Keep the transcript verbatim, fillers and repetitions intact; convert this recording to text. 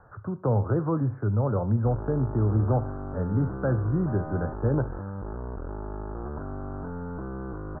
tout en révolutionnant leur mise en scène, théorisant l'espace vide de la scène.